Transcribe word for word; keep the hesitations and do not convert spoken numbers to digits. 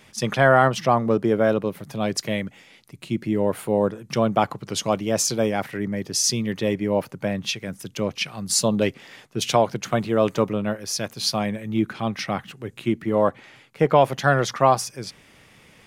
Sinclair Armstrong will be available for tonight's game. The Q P R forward joined back up with the squad yesterday after he made his senior debut off the bench against the Dutch on Sunday. There's talk the twenty-year-old Dubliner is set to sign a new contract with Q P R. Kick-off at Turner's Cross is